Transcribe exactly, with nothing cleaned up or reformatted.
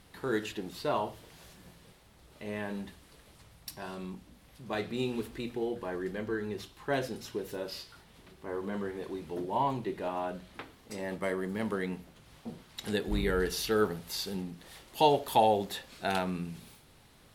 encouraged himself, and um, by being with people, by remembering his presence with us, by remembering that we belong to God, and by remembering that we are his servants. And Paul called um,